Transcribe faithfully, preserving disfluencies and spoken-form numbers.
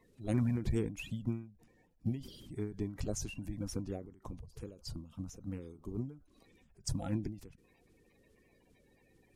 langem Hin und Her entschieden, nicht äh, den klassischen Weg nach Santiago de Compostela zu machen. Das hat mehrere Gründe. Zum einen bin ich der